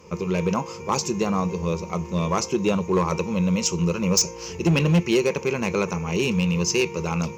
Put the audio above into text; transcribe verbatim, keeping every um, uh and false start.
තුළ ලැබෙනවා වාස්තු විද්‍යාන වාස්තු විද්‍යානුකූලව හදපු මෙන්න මේ සුන්දර නිවස. ඉතින් මෙන්න මේ පියගැට පෙළ නැගලා තමයි මේ නිවසේ ප්‍රධාන